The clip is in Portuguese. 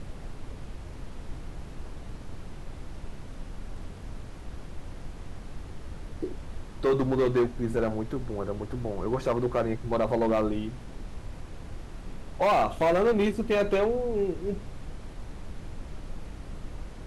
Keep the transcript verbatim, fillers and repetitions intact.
Todo Mundo Odeia o Chris era muito bom, era muito bom. Eu gostava do carinha que morava logo ali. Ó, falando nisso, tem até um, um